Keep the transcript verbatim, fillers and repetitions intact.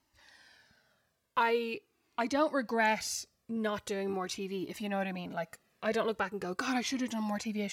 I I don't regret not doing more T V, if you know what I mean. Like, I don't look back and go, God, I should have done more T V.